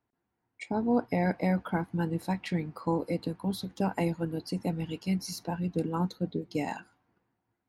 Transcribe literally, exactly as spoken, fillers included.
Travel Air Aircraft Manufacturing Co est un constructeur aéronautique américain disparu de l'entre-deux-guerres.